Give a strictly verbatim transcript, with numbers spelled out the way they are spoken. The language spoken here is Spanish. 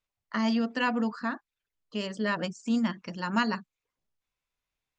hay otra bruja que es la vecina, que es la mala.